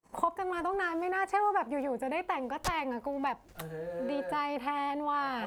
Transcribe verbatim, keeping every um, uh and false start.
คบกันมาต้องนานไม่น่าเชื่อว่าแบบอยู่ๆจะได้แต่งก็แต่งอะกูแบบดีใจแทนว่ะ